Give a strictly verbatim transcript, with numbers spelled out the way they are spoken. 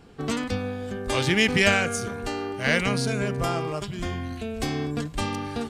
Così mi piazzo e non se ne parla più.